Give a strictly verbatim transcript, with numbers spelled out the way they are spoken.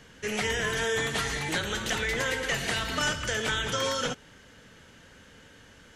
நம்ம தமிழ்நாட்டை காப்பாத்த நாடோறும்